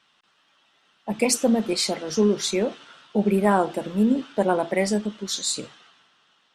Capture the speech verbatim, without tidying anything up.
Aquesta mateixa resolució obrirà el termini per a la presa de possessió.